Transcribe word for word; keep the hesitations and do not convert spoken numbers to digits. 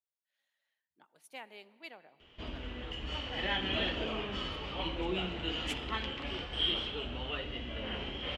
Notwithstanding, we don't know. 계란을 더 놓인 듯한 한식을 먹어야 된다.